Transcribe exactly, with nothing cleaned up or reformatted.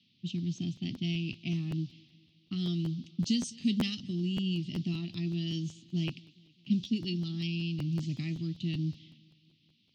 worship recess that day, and um, just could not believe and thought I was like completely lying. And he's like, I worked in